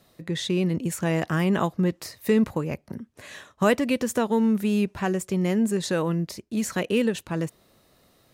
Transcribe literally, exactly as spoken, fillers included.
Geschehen in Israel ein, auch mit Filmprojekten. Heute geht es darum, wie palästinensische und israelisch-palästinensische